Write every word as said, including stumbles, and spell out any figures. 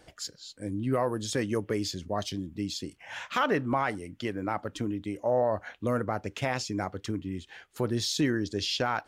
Texas, and you already said your base is Washington, D C. How did Maya get an opportunity or learn about the casting opportunities for this series that shot